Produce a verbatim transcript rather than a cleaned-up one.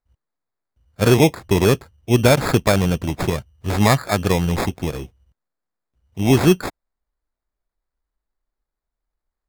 Рывок вперед, удар шипами на плече, взмах огромной секирой. Язык.